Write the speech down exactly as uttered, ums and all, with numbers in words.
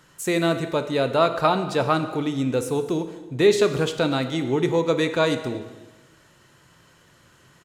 ಸೇನಾಧಿಪತಿಯಾದ ಖಾನ್ ಜಹಾನ್ ಕುಲಿಯಿಂದ ಸೋತು ದೇಶಭ್ರಷ್ಟನಾಗಿ ಓಡಿಹೋಗಬೇಕಾಯಿತು.